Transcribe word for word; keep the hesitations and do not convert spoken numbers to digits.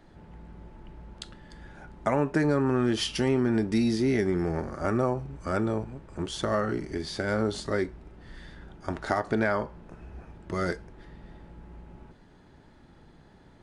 I don't think I'm going to stream in the D Z anymore. I know, I know. I'm sorry. It sounds like I'm copping out, but